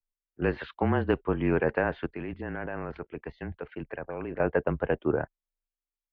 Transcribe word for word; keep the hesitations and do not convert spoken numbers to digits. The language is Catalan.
Les escumes de poliuretà s'utilitzen ara en les aplicacions de filtre d'oli d'alta temperatura.